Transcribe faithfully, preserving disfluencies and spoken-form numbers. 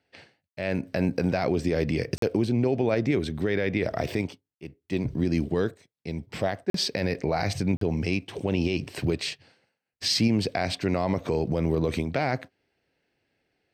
And, and, and that was the idea. It was a noble idea. It was a great idea. I think it didn't really work in practice, and it lasted until May twenty-eighth, which seems astronomical when we're looking back.